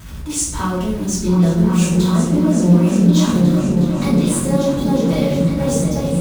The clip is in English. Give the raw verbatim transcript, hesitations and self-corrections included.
This powder has been done from time immemorial in China and is still applied there in present day.